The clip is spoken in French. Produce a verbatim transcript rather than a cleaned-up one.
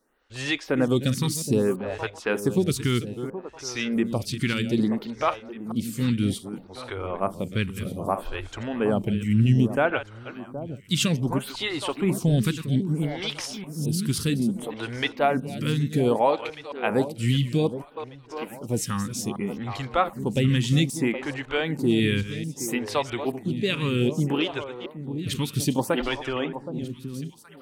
Je disais que ça n'avait aucun sens, c'est, bah, en fait, c'est, assez, c'est faux parce que c'est une des particularités de Linkin Park. Ils font de ce que Raph appelle, enfin, Raph et tout le monde d'ailleurs appelle du nu metal. Ils changent beaucoup de style et surtout ils font en fait une mix, ce que serait une sorte de metal punk rock avec du hip hop. Enfin, c'est, un, c'est Linkin Park. Faut pas imaginer que c'est que du punk et euh, c'est une sorte de groupe hyper euh, hybride. Et je pense que c'est pour ça hybride théorie.